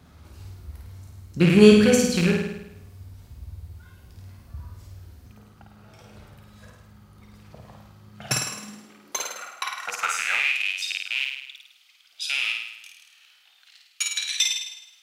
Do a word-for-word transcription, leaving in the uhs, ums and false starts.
Le dîner est prêt si tu veux.